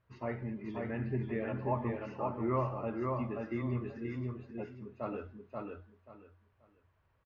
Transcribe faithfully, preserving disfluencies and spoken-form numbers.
bezeichnen Elemente, deren Ordnungsgrad höher als die des Heliums ist als Metalle.